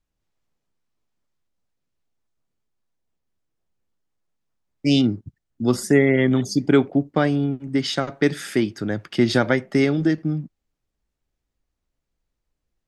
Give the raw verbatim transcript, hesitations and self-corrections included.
Sim, você não se preocupa em deixar perfeito, né? Porque já vai ter um, de- um